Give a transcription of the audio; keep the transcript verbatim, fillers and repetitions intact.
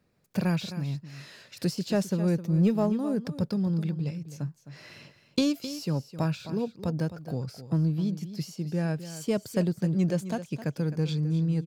страшные, страшные, что сейчас, что сейчас его это не волнует, а потом он влюбляется. И, и все, пошло под откос. Он видит у себя все абсолютно недостатки, которые даже не имеют